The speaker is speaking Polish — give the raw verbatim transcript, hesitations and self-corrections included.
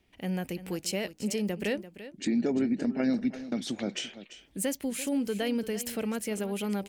na tej płycie. Dzień dobry. Dzień dobry, witam Panią, witam słuchaczy. Zespół Szum, dodajmy, to jest formacja założona